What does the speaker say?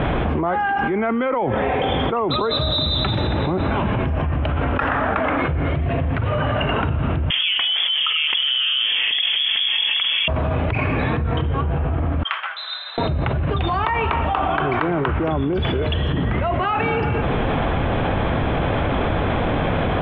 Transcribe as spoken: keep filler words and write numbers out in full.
Mike, get in that middle. Go, break. What? Oh, damn, if y'all missed it. Go, Bobby!